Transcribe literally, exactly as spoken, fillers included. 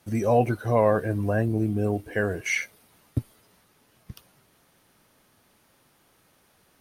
The Aldercar and Langley Mill parish.